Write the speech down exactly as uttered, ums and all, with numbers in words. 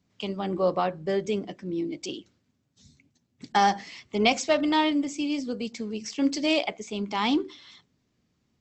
can one go about building a community? Uh, the next webinar in the series will be two weeks from today at the same time.